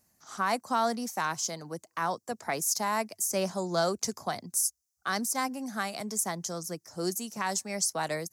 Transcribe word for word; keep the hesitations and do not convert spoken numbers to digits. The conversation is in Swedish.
High quality fashion without the price tag. Say hello to Quince. I'm snagging high-end essentials like cozy cashmere sweaters,